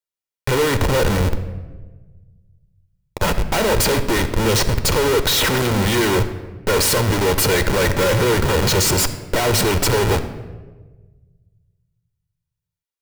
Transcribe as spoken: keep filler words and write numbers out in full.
Hillary Clinton, I don't take the this total extreme view that some people take, like that Hillary Clinton's just this absolutely terrible